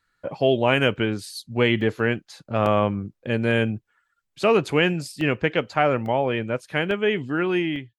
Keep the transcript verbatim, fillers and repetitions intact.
whole lineup is way different. Um, and then saw the Twins, you know, pick up Tyler Mahle, and that's kind of a really